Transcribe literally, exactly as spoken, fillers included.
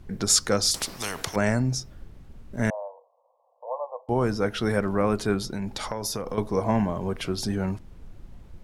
discussed their plans. And one of the boys actually had relatives in Tulsa, Oklahoma, which was even